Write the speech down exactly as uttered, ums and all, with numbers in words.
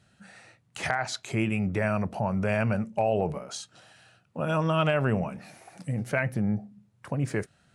cascading down upon them and all of us. Well, not everyone. In fact, in twenty fifteen,